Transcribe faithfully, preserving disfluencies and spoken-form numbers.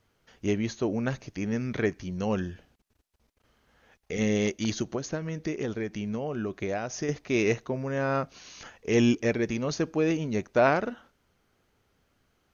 Y he visto unas que tienen retinol. Eh, y supuestamente el retinol lo que hace es que es como una... El, el retinol se puede inyectar